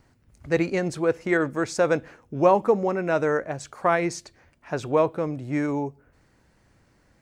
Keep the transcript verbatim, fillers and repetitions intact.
that he ends with here, verse seven, welcome one another as Christ has welcomed you